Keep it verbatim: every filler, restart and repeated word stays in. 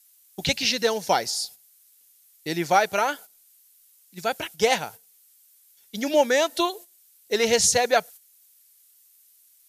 o que que Gideão faz? Ele vai para ele vai para a guerra. Em um momento, ele recebe a